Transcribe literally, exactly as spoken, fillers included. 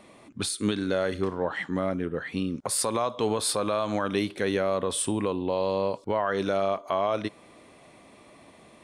बिस्मिल्लाहिर्रहमानिर्रहीम। अस्सलातु वस्सलामु अलैका या रसूल अल्लाह व अला आलि